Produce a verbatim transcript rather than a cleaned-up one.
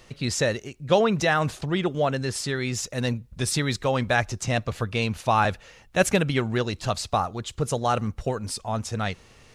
like you said, going down three to one in this series and then the series going back to Tampa for game five, that's going to be a really tough spot, which puts a lot of importance on tonight.